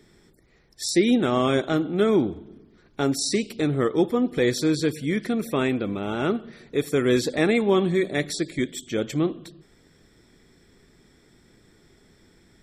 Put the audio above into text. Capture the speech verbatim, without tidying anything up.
See now and know, and seek in her open places if you can find a man, if there is anyone who executes judgment.